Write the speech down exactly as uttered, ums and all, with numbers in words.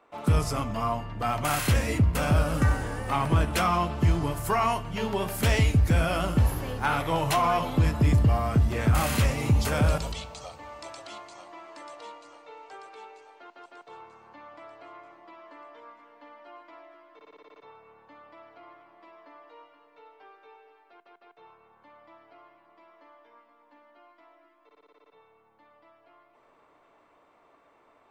Cause I'm out by my paper. I'm a dog, you a fraud, you a faker. I go hard with these bars, yeah, I'm major.